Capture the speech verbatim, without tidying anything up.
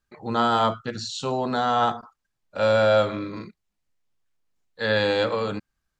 una persona ehm, eh,